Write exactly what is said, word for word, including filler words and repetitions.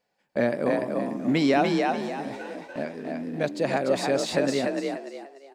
Eh, och, och Mia, Mia eh, mötte jag här och så jag känner igen